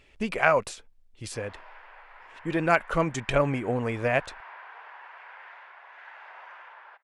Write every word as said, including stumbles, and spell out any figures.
"Speak out," he said. "You did not come to tell me only that."